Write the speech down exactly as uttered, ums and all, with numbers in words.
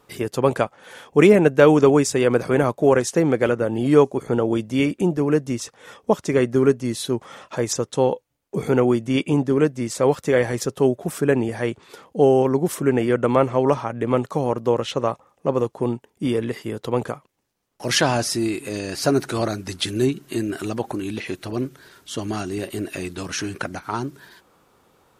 iyo tobanka waryaheena daawuda weys ayaa madaxweynaha ku wareystay magaalada new york wuxuuna weydiiyey in dowladiisa wakhtiga ay dowladiisu haysato wuxuuna weydiiyey in dowladiisa wakhtiga ay haysato uu ku filan yahay oo lagu fulinayo dhammaan howlaha dhiman ka hor doorashada labada kun iyo lix iyo tobanka. qorshahaasi sanadkii hore aan dejinay in laba kun iyo lix iyo toban Soomaaliya in ay doorashooyin ka dhacaan